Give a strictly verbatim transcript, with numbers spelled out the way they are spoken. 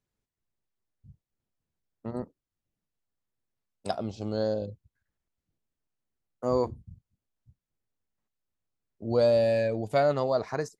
مم. لا مش م... اه و... وفعلا هو الحارس